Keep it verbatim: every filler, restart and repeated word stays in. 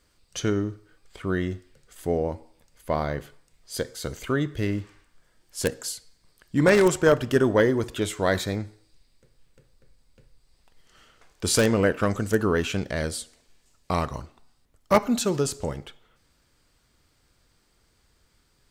two, three, four, five, six. So three p, six. You may also be able to get away with just writing the same electron configuration as argon. Up until this point,